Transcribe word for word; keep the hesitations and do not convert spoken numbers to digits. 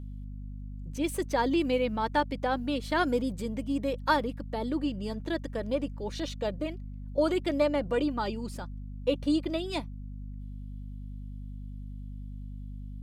जिस चाल्ली मेरे माता पिता म्हेशा मेरी जिंदगी दे हर इक पैह्लू गी नियंत्रत करने दी कोशश करदे न, ओह्दे कन्नै में बड़ी मायूस आं। एह् ठीक नेईं ऐ।